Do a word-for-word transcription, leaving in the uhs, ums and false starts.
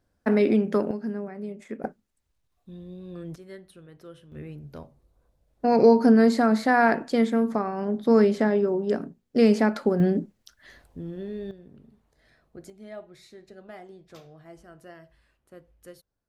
还没运动，我可能晚点去吧。嗯，你今天准备做什么运动？我我可能想下健身房做一下有氧，练一下臀。嗯，我今天要不是这个麦粒肿，我还想再再再